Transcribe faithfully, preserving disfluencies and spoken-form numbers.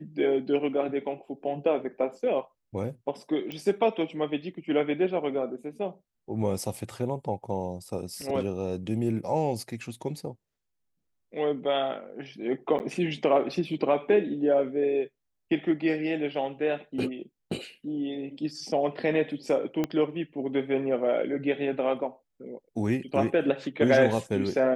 de, de regarder Kung Fu Panda avec ta sœur. Ouais. Parce que, je sais pas, toi, tu m'avais dit que tu l'avais déjà regardé, c'est ça? Au moins, ça fait très longtemps quand ça, Ouais. c'est-à-dire euh, deux mille onze, quelque chose comme ça. Ouais, ben, je- quand- si, je te ra- si tu te rappelles, il y avait quelques guerriers légendaires qui, qui, qui se sont entraînés toute, sa- toute leur vie pour devenir euh, le guerrier dragon. Euh, Oui, Tu te oui, rappelles de la oui, je me tigresse, rappelle, du oui. singe?